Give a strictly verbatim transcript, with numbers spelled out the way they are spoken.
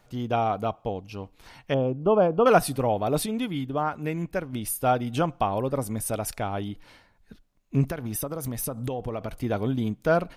Da, da appoggio. Eh, dove, dove la si trova? La si individua nell'intervista di Giampaolo trasmessa da Sky, intervista trasmessa dopo la partita con l'Inter,